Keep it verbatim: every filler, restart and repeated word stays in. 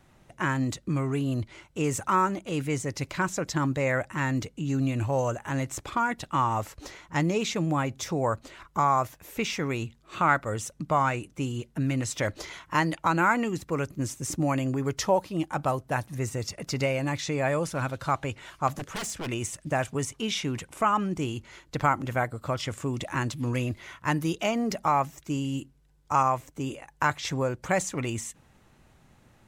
and Marine is on a visit to Castletownbere and Union Hall, and it's part of a nationwide tour of fishery harbours by the Minister. And on our news bulletins this morning, we were talking about that visit today. And actually, I also have a copy of the press release that was issued from the Department of Agriculture, Food and Marine. And the end of the of the actual press release